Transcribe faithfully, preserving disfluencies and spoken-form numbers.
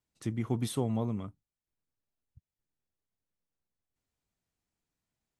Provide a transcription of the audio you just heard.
İşte bir hobisi olmalı mı?